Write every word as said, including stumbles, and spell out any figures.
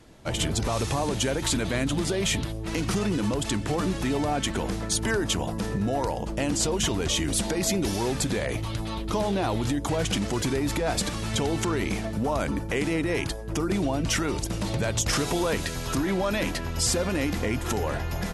Questions about apologetics and evangelization, including the most important theological, spiritual, moral, and social issues facing the world today. Call now with your question for today's guest. Toll free, one eight eight eight, three one, TRUTH. That's eight eight eight, three one eight, seven eight eight four.